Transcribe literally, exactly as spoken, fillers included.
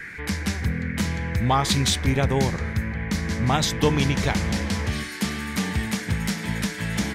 Más inspirador, más dominicano.